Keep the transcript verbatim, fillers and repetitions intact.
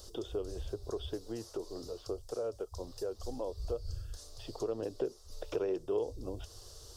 Se avesse proseguito con la sua strada con Tiago Motta, sicuramente credo non